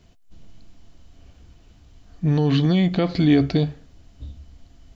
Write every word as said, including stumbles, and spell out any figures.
нужны котлеты